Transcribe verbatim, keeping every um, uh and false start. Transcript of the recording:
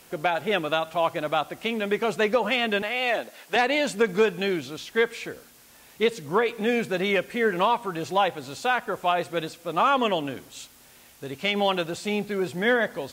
about Him without talking about the kingdom, because they go hand in hand. That is the good news of Scripture. It's great news that He appeared and offered His life as a sacrifice, but it's phenomenal news that He came onto the scene through His miracles.